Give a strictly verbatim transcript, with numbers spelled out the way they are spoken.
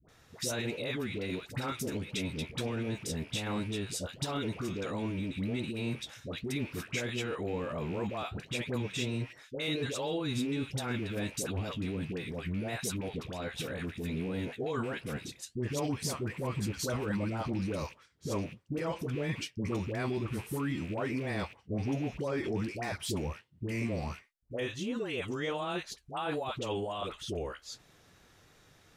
exciting every day with constantly changing tournaments and challenges. A ton include their own unique minigames, like digging for treasure or a robot Pachinko machine. And there's always new timed events that will help you win big, like massive multipliers for everything you win, or rent currencies. There's always something fun to discover in Monopoly Go. So get off the bench and go download it for free right now on Google Play or the App Store. Game on. As you may have realized, I watch a lot of sports.